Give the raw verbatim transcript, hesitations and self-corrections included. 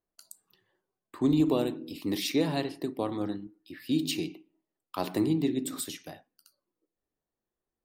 Түүний бараг эхнэр шигээ хайрладаг бор морь нь эвхийчээд галдангийн дэргэд зогсож байв.